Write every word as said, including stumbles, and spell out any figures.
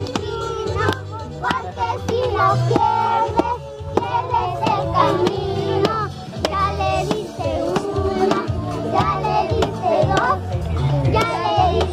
Porque si lo pierdes, pierdes el camino. Ya le diste uno, ya le diste dos.